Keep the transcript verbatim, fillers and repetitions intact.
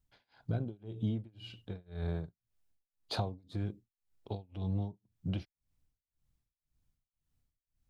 Ben de öyle iyi bir eee, çalgıcı olduğumu